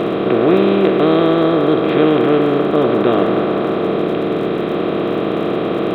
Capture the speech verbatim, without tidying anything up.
We are children of God.